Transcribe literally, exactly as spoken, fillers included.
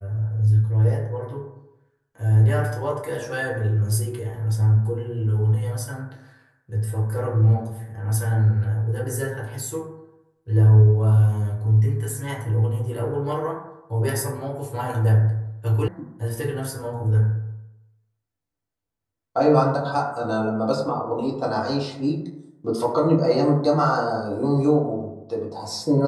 ذكريات برضو، آه، ليها ارتباط كده شوية بالمزيكا. يعني مثلا كل أغنية مثلا بتفكرك بموقف، يعني مثلا وده بالذات هتحسه لو آه، كنت انت سمعت الأغنية دي لأول مرة، هو بيحصل موقف معين قدامك، فكل هتفتكر نفس الموقف ده. ايوه عندك حق. انا لما بسمع اغنيه انا عايش فيك بتفكرني بايام الجامعه يوم يوم، وبتحسسني